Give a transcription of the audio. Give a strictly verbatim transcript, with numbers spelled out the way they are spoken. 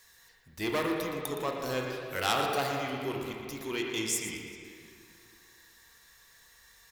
দেবারতী মুখোপাধ্যায়ের রার কাহিনীর উপর ভিত্তি করে এই সিরিজ।